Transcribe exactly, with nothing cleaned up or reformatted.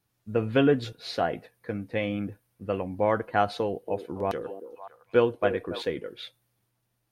The village site contained the Lombard castle of Roger, built by the Crusaders.